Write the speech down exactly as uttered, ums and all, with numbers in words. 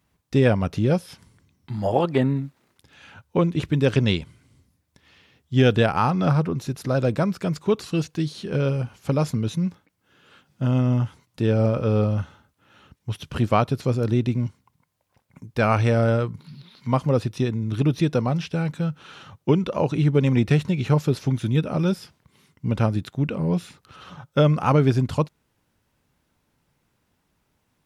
Der Matthias. Morgen. Und ich bin der René. Ja, der Arne hat uns jetzt leider ganz, ganz kurzfristig äh, verlassen müssen. Äh, der äh, musste privat jetzt was erledigen. Daher machen wir das jetzt hier in reduzierter Mannstärke. Und auch ich übernehme die Technik. Ich hoffe, es funktioniert alles. Momentan sieht es gut aus. Ähm, aber wir sind trotzdem